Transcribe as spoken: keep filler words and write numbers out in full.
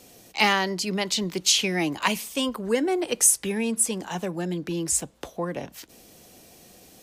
And you mentioned the cheering. I think women experiencing other women being supportive